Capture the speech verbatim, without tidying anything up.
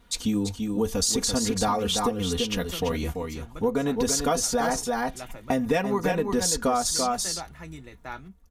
with a six hundred dollar stimulus check for you. We're going to discuss that, and then we're going to discuss